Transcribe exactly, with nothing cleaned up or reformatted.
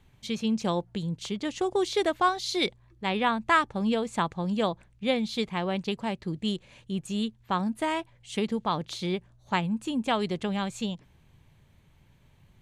是星球秉持着说故事的方式，来让大朋友小朋友认识台湾这块土地，以及防灾、水土保持、环境教育的重要性。